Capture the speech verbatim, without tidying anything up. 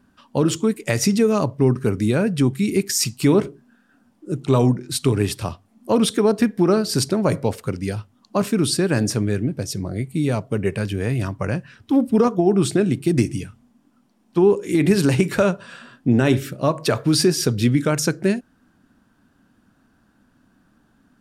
और उसको एक ऐसी जगह अपलोड कर दिया जो कि एक सिक्योर क्लाउड स्टोरेज था, और उसके बाद फिर पूरा सिस्टम वाइप ऑफ कर दिया और फिर उससे रैनसमवेयर में पैसे मांगे कि ये आपका डेटा जो है यहाँ पड़ा है, तो वो पूरा कोड उसने लिख के दे दिया। तो it is like a knife, आप चाकू से सब्जी भी काट सकते हैं